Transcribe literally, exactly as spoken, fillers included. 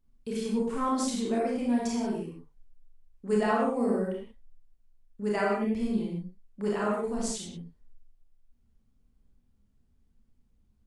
if you will promise to do everything I tell you, without a word, without an opinion, without a question.